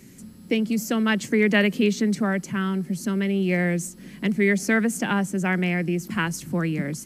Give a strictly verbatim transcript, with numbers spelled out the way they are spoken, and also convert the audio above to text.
Thank you so much for your dedication to our town for so many years and for your service to us as our mayor these past four years.